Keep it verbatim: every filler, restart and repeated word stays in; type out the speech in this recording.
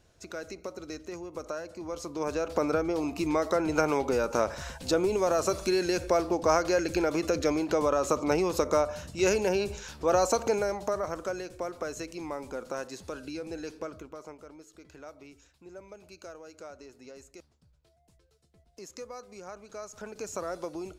शिकायती पत्र देते हुए बताया कि वर्ष दो हज़ार पंद्रह में उनकी मां का निधन हो गया था। जमीन वरासत के लिए लेखपाल को कहा गया, लेकिन अभी तक जमीन का वरासत नहीं हो सका। यही नहीं, वरासत के नाम पर हल्का लेखपाल पैसे की मांग करता है, जिस पर डीएम ने लेखपाल कृपाशंकर मिश्र के खिलाफ भी निलंबन की कार्रवाई का आदेश दिया। इसके इसके बाद बिहार विकास खंड के सराय बबुइन